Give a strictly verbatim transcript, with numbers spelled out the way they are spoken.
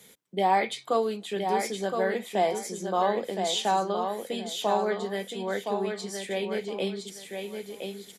The article introduces a very fast, small, and shallow feed-forward network which is trained and